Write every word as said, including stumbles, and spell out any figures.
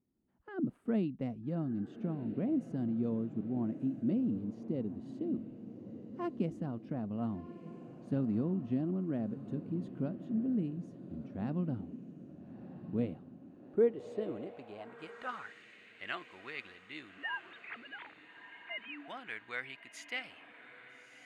I'm afraid that young and strong grandson of yours would want to eat me instead of the soup. I guess I'll travel on." So the old gentleman rabbit took his crutch and valise and traveled on. Well, pretty soon it began to get dark, and Uncle Wiggily Doo wondered where he could stay.